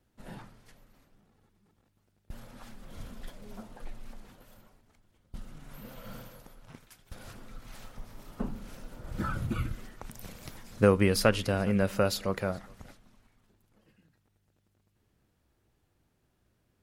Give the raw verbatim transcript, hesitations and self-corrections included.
There will be a sajda in the first rak'ah.